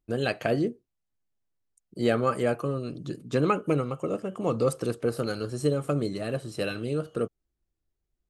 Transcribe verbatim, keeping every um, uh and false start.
¿no? En la calle. Y iba, iba con, yo, yo no me, bueno, me acuerdo que eran como dos, tres personas, no sé si eran familiares o si eran amigos, pero